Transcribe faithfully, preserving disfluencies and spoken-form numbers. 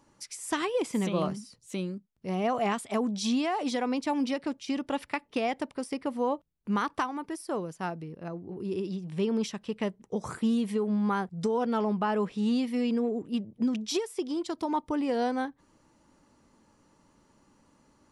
sai esse negócio. Sim, sim. É, é, é o dia, e geralmente é um dia que eu tiro pra ficar quieta, porque eu sei que eu vou matar uma pessoa, sabe? E, e vem uma enxaqueca horrível, uma dor na lombar horrível, e no, e no dia seguinte eu tô uma poliana.